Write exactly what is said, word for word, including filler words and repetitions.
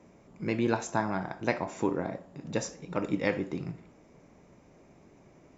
maybe last time lah lack of food right just got to eat everything